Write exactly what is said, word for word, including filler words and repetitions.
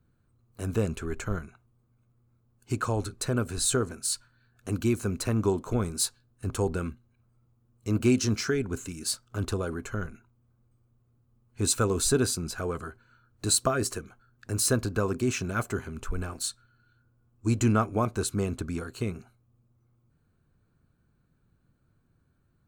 and then to return. He called ten of his servants, and gave them ten gold coins, and told them, "Engage in trade with these until I return." His fellow citizens, however, despised him, and sent a delegation after him to announce, "We do not want this man to be our king."